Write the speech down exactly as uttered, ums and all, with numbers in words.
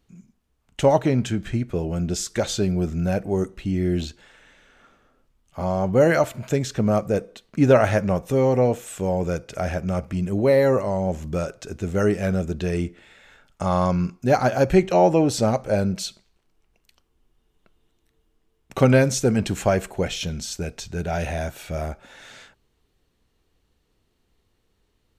talking to people, when discussing with network peers, uh, very often things come up that either I had not thought of or that I had not been aware of, but at the very end of the day, um, yeah, I, I picked all those up and condensed them into five questions that, that I have uh,